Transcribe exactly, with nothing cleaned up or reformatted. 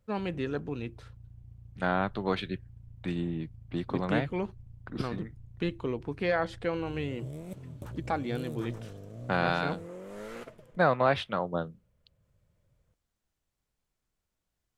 O nome dele é bonito. Ah, tu gosta de, de De Piccolo, né? Piccolo? Não, de Sim. Piccolo, porque acho que é um nome italiano e bonito. Não acha Ah, não? não, não acho não, mano.